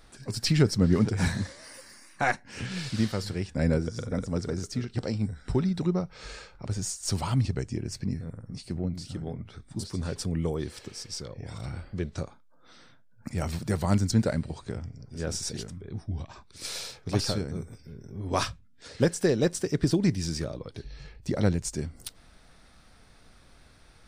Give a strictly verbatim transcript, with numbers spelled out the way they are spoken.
Also T-Shirts immer wie Unterhemden. In dem hast du recht. Nein, also es ist ein ganz normales weißes T-Shirt. Ich habe eigentlich einen Pulli drüber, aber es ist so warm hier bei dir. Das bin ich ja, nicht gewohnt. Nicht gewohnt. Fußbodenheizung läuft. Das ist ja auch ja. Winter. Ja, der Wahnsinns-Wintereinbruch. Gell? Ja, es ist echt. Uah. Was für ein, uah. Letzte, letzte Episode dieses Jahr, Leute. Die allerletzte.